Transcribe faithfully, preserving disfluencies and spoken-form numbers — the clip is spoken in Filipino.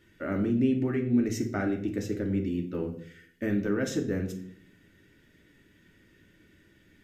Uh, may neighboring municipality kasi kami dito, and the residents